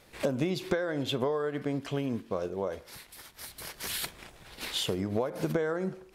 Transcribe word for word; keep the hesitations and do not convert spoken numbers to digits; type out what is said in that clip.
And these bearings have already been cleaned, by the way. So you wipe the bearing,